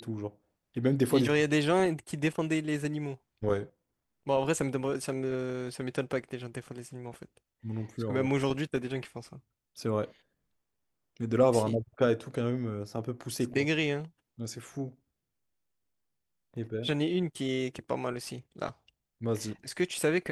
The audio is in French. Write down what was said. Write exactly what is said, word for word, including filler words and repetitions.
tout, genre. Et même des fois, Et des... genre, il y a des gens qui défendaient les animaux. Ouais, Bon, en vrai, ça me, dem- ça me, ça m'étonne pas que des gens défendent les animaux, en fait. moi non plus, Parce en que vrai. même aujourd'hui, t'as des gens qui font ça. C'est vrai. Mais de là, avoir un Si, avocat et tout, quand même, euh, c'est un peu poussé, c'est quoi. dingue, hein. Ouais, c'est fou. Eh ben, J'en ai une qui est, qui est pas mal aussi, là. vas-y. Est-ce que tu savais